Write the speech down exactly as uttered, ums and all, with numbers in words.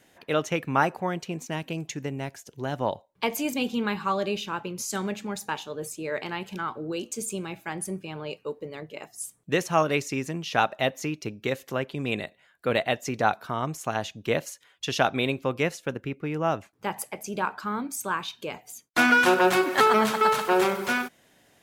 It'll take my quarantine snacking to the next level. Etsy is making my holiday shopping so much more special this year, and I cannot wait to see my friends and family open their gifts. This holiday season, shop Etsy to gift like you mean it. Go to etsy.com slash gifts to shop meaningful gifts for the people you love. That's etsy.com slash gifts.